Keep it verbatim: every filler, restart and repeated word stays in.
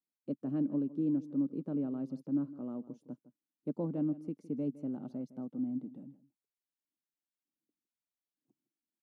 että hän oli kiinnostunut italialaisesta nahkalaukusta ja kohdannut siksi veitsellä aseistautuneen tytön.